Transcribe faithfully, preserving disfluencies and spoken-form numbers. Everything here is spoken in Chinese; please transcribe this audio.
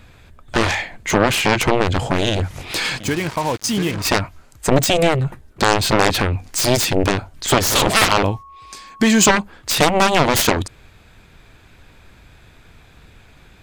哎，着实充满着回忆啊！决定好好纪念一下。怎么纪念呢？当然是来场激情的最骚法喽！必须说，前男友的手